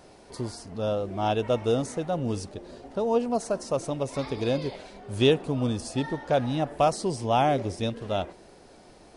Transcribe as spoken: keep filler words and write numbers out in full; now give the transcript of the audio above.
na área da dança e da música. Então hoje é uma satisfação bastante grande ver que o município caminha a passos largos dentro da